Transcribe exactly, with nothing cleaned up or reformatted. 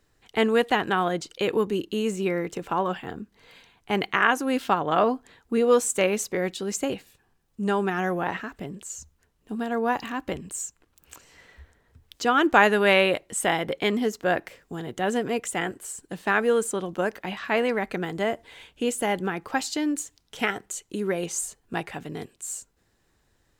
And with that knowledge, it will be easier to follow him. And as we follow, we will stay spiritually safe, no matter what happens. No matter what happens. John, by the way, said in his book, When It Doesn't Make Sense, a fabulous little book, I highly recommend it. He said, my questions can't erase my covenants.